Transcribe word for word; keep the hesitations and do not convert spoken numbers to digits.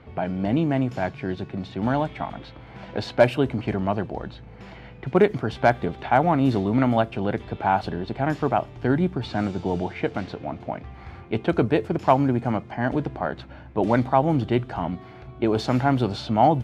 by many manufacturers of consumer electronics, especially computer motherboards. To put it in perspective, Taiwanese aluminum electrolytic capacitors accounted for about thirty percent of the global shipments at one point. It took a bit for the problem to become apparent with the parts, but when problems did come, it was sometimes with a small